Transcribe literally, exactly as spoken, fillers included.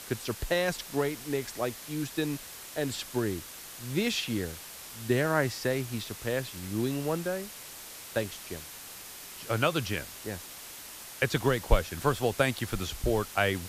could surpass great Knicks like Houston and Spree. This year, dare I say he surpassed Ewing one day? Thanks, Jim. Another Jim? Yeah. It's a great question. First of all, thank you for the support. I